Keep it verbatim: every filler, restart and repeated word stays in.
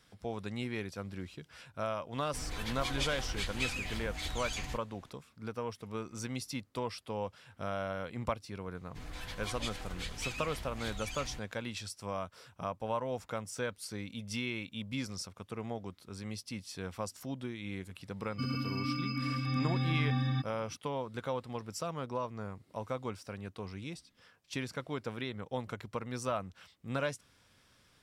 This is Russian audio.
повода не верить Андрюхе. Uh, у нас на ближайшие там, несколько лет хватит продуктов для того, чтобы заместить то, что uh, импортировали нам. Это с одной стороны. Со второй стороны, достаточное количество uh, поваров, концепций, идей и бизнесов, которые могут заместить фастфуды и какие-то бренды, которые ушли. Ну и uh, что для кого-то может быть самое главное, алкоголь в стране тоже есть. Через какое-то время он, как и пармезан, нарастет.